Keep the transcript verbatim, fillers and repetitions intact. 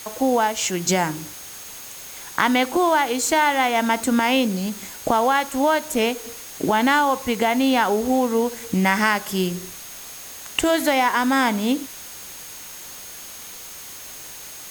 kuwa shujaa. Amekuwa ishara ya matumaini kwa watu wote wanaopigania uhuru na haki. Tuzo ya amani